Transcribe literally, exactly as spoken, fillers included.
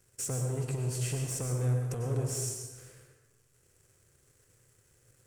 Sabia que os times são aleatórios.